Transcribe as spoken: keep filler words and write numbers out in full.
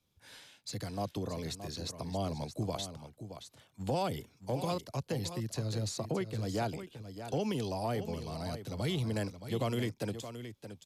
sekä naturalistisesta maailmankuvasta. Vai onko ateisti itse asiassa oikealla jäljellä, omilla aivoillaan ajatteleva ihminen, joka on ylittänyt